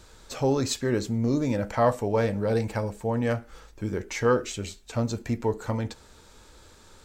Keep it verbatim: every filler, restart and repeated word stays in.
The Holy Spirit is moving in a powerful way in Redding, California, through their church. There's tons of people coming to